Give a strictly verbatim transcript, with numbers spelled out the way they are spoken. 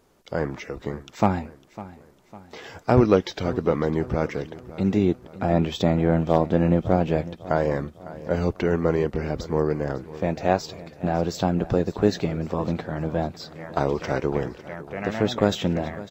I am joking. Fine. Fine. Fine. I would like to talk about my new project. Indeed. I understand you're involved in a new project. I am. I hope to earn money and perhaps more renown. Fantastic. Now it is time to play the quiz game involving current events. I will try to win. The first question then.